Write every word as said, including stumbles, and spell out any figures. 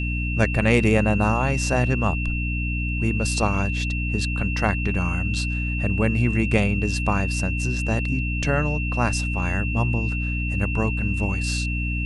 The Canadian and I sat him up. We massaged his contracted arms, and when he regained his five senses, that eternal classifier mumbled in a broken voice,